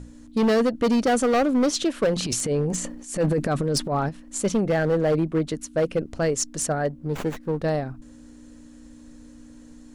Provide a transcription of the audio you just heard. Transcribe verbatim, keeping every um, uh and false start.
"You know that Biddy does a lot of mischief when she sings," said the governor's wife, sitting down in Lady Bridget's vacant place beside Missus Gildea.